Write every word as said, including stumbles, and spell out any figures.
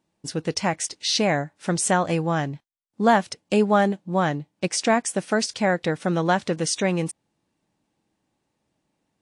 with the text share from cell A one. Left, A one, one, extracts the first character from the left of the string in